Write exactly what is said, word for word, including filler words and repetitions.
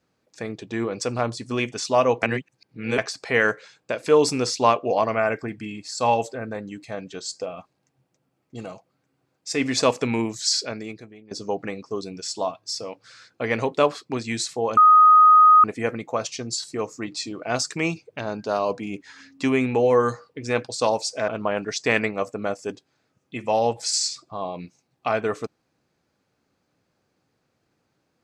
thing to do. And sometimes if you leave the slot open, the next pair that fills in the slot will automatically be solved, and then you can just, uh, you know, save yourself the moves and the inconvenience of opening and closing the slot. So again, hope that was useful. And if you have any questions, feel free to ask me, and I'll be doing more example solves as my understanding of the method evolves, um, either for